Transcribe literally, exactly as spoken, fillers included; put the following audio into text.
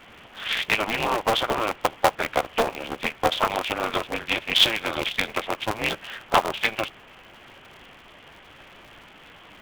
Y lo mismo nos pasa con el papel cartón, es decir, pasamos en el dos mil dieciséis de doscientos ocho mil a doscientos